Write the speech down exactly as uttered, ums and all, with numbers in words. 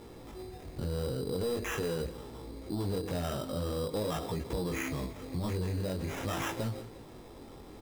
reč uzeta olako i površno može da izrazi svašta,